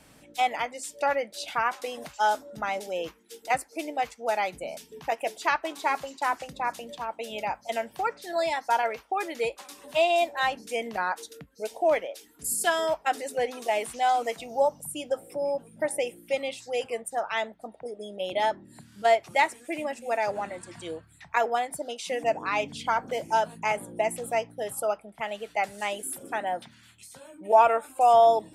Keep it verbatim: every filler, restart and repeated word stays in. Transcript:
and I just started chopping up my wig. That's pretty much what I did. So I kept chopping, chopping, chopping, chopping, chopping it up. And unfortunately, I thought I recorded it, and I did not record it. So I'm just letting you guys know that you won't see the full, per se, finished wig until I'm completely made up. But that's pretty much what I wanted to do. I wanted to make sure that I chopped it up as best as I could so I can kind of get that nice kind of waterfall